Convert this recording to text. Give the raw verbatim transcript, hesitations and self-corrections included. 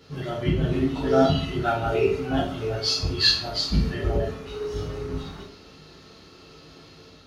de la vida agrícola y la marítima en las islas Feroe.